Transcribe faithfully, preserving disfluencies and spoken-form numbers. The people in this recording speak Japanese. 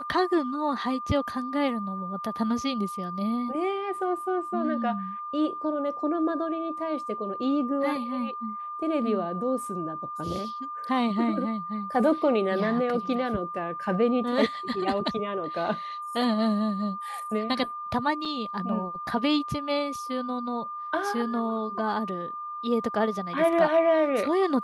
家具の配置を考えるのもまた楽しいんですよね。ねえ、そうそううそう、なんか、ん。いい、このね、この間取りに対して、このいい具合にはいはいはい。テレうん。ビはどうすんだとかね。はいはいはいはい。角っこにいや、わ斜め置きかります。なのか、壁に対して平置きなのか。うんうんうんうん。ね。なんか、たまに、あうん。の、壁一面収納の、あ収納がある家とかあるじゃないあるあですか。るある。そういうの